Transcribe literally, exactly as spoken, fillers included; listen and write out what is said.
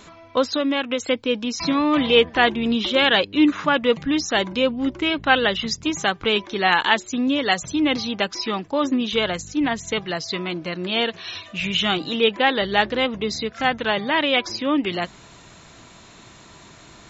Au sommaire de cette édition, l'État du Niger, une fois de plus, a débouté par la justice après qu'il a assigné la synergie d'action cause Niger à SYNASEB la semaine dernière, jugeant illégale la grève de ce cadre. La réaction de la